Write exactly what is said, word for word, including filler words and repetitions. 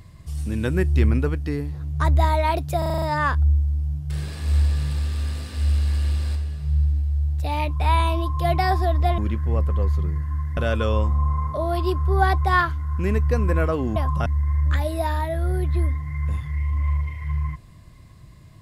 നിന്റെ നെറ്റിയം എന്താ പറ്റി? ഊരിപ്പോവാത്ത ട്രൗസർ ആരാലോ? നിനക്ക് എന്തിനാടാ?